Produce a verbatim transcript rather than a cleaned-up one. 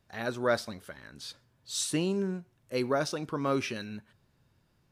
as wrestling fans, seen a wrestling promotion